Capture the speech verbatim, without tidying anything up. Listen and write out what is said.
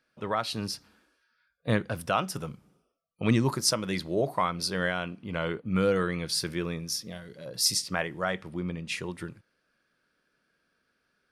the Russians have done to them. And when you look at some of these war crimes around, you know, murdering of civilians, you know, uh, systematic rape of women and children,